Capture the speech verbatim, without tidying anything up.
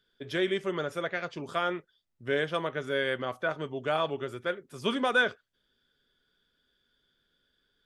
ג'יי ליפוי מנסה לקחת שולחן, ויש שם כזה מאבטח מבוגר, והוא כזה, תזוז עם הדרך.